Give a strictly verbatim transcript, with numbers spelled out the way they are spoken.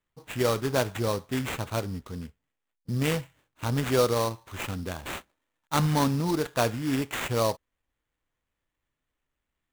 پیاده در جاده‌ای سفر می‌کنی. مه همه جا را پوشانده است، اما نور قوی یک چراغ